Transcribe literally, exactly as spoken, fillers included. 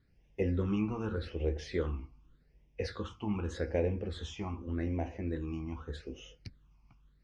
El domingo de Resurrección es costumbre sacar en procesión una imagen del Niño Jesús.